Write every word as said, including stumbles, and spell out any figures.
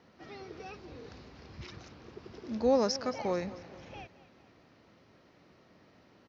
голос какой